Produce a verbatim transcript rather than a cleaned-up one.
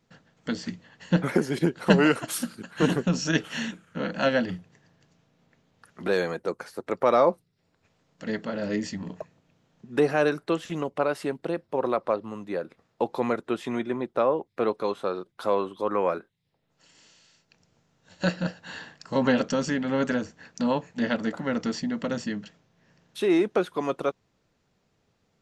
Pues sí. Sí, obvio. Sí, hágale. Breve, me toca. ¿Estás preparado? Preparadísimo. Dejar el tocino para siempre por la paz mundial. O comer tocino ilimitado, pero causar caos global. Comer tocino, no me traes. No, dejar de comer tocino para siempre. Sí, pues como otra.